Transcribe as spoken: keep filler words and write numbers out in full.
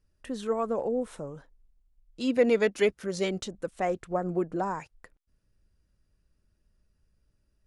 'Twas rather awful, even if it represented the fate one would like.